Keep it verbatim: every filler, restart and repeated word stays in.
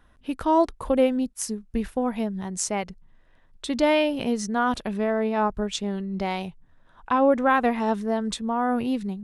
He called Koremitsu before him and said, "Today is not a very opportune day. I would rather have them tomorrow evening."